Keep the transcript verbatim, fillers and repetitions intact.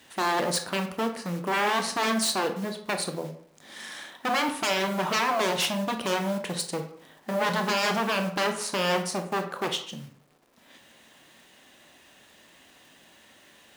via as complex and glorious landslighting as possible. And in fine, the whole nation became interested, and were divided on both sides of the question.